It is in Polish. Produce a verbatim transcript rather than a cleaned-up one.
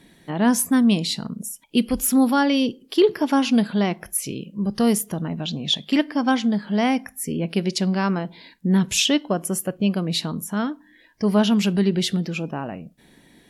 raz na miesiąc i podsumowali kilka ważnych lekcji, bo to jest to najważniejsze, kilka ważnych lekcji, jakie wyciągamy na przykład z ostatniego miesiąca, to uważam, że bylibyśmy dużo dalej.